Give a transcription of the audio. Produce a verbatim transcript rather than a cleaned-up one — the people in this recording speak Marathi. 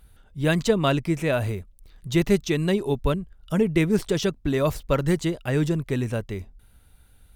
यांच्या मालकीचे आहे, जेथे चेन्नई ओपन आणि डेव्हिस चषक प्ले ऑफ स्पर्धेचे आयोजन केले जाते.